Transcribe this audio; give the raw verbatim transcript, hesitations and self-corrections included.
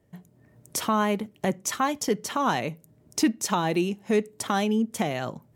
tied a tighter tie to tidy her tiny tail.